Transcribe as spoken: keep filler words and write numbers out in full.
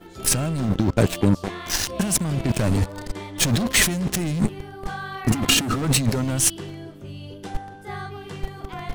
zanim Ducha Świętego. Teraz mam pytanie, czy Duch Święty przychodzi do nas